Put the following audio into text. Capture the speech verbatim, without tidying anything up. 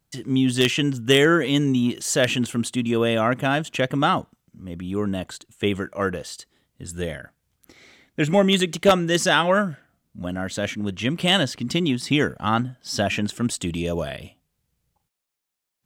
musicians. They're in the Sessions from Studio A archives. Check them out. Maybe your next favorite artist is there. There's more music to come this hour when our session with Jim Canis continues here on Sessions from Studio A.